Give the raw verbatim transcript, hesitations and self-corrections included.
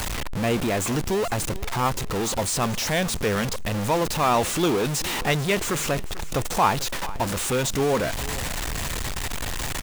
may be as little as the particles of some transparent and volatile fluids, and yet reflect the white of the first order.